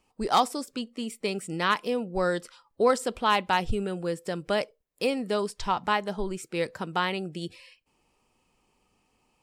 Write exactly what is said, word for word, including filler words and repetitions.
We also speak these things not in words or supplied by human wisdom, but in those taught by the Holy Spirit, combining the